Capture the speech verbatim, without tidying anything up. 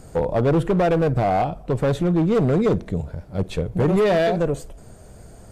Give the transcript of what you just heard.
तो अगर उसके बारे में था तो फैसलों की ये नोयत क्यों है? अच्छा, फिर ये है